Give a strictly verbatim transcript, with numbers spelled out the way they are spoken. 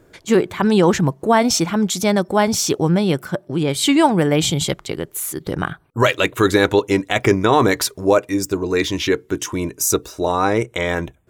就他们有什么关系，他们之间的关系，我们也可也是用 relationship 这个词，对吗？ Right, like for example, in economics, what is the relationship between supply and